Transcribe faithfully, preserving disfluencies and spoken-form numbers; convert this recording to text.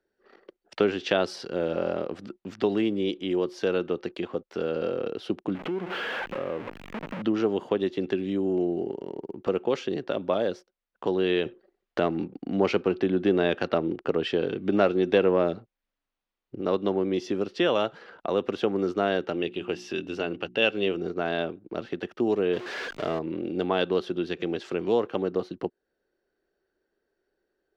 В той же час е, в, в долині і от серед от таких от е, субкультур е, дуже виходять інтерв'ю перекошені, та, biased, коли там може прийти людина, яка там, коротше, бінарні дерева на одному місці вертіла, але при цьому не знає там якихось дизайн-патернів, не знає архітектури, ем, не має досвіду з якимись фреймворками досить популярними.